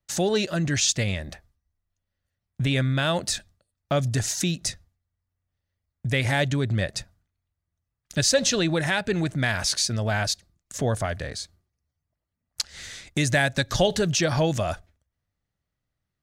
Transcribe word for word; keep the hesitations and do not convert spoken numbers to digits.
fully understand the amount of defeat they had to admit. Essentially, what happened with masks in the last four or five days is that the cult of Jehovah